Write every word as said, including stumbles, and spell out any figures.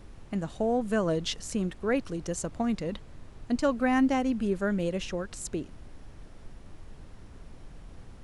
and the whole village seemed greatly disappointed until Granddaddy Beaver made a short speech.